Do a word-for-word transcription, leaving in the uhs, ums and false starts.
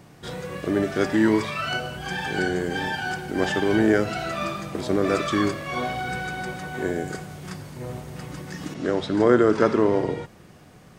administrativos, eh, de mayordomía, personal de archivo. Eh, digamos, el modelo de teatro